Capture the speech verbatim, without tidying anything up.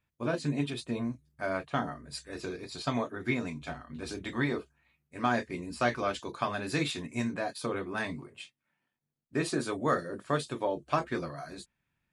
Well, that's an interesting uh, term. It's, it's, a, it's a somewhat revealing term. There's a degree of, in my opinion, psychological colonization in that sort of language. This is a word, first of all, popularized